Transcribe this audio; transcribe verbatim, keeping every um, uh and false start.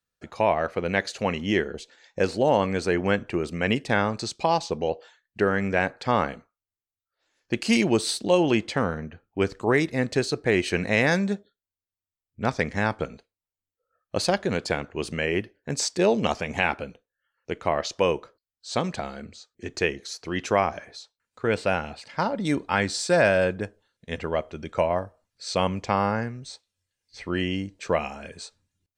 the car for the next twenty years, as long as they went to as many towns as possible during that time. The key was slowly turned with great anticipation, and nothing happened. A second attempt was made, and still nothing happened. The car spoke. Sometimes it takes three tries. Chris asked, "How do you—" "I said," interrupted the car, "sometimes three tries."